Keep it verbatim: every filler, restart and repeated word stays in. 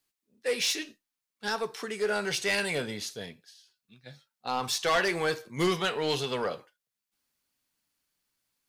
they should have a pretty good understanding of these things. Okay. Um, starting with movement rules of the road.